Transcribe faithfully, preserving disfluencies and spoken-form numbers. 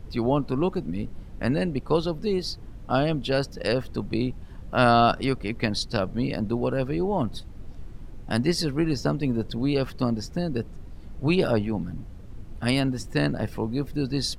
you want to look at me, and then because of this, I am just have to be. Uh, you, you can stop me and do whatever you want. And this is really something that we have to understand, that we are human. I understand. I forgive to this